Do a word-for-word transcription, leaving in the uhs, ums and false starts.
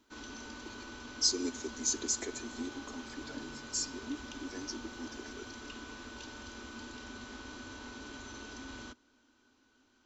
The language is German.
Somit wird diese Diskette jeden Computer infizieren, wenn sie gebootet wird.